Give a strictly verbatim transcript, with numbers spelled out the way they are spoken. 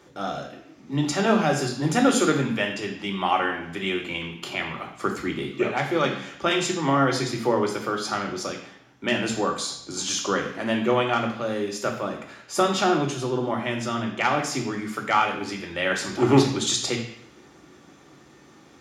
uh, Nintendo has this, Nintendo sort of invented the modern video game camera for three D. Yep. I feel like playing Super Mario sixty-four was the first time it was like, man, this works. This is just great. And then going on to play stuff like Sunshine, which was a little more hands-on, and Galaxy, where you forgot it was even there sometimes. Mm-hmm. It was just take...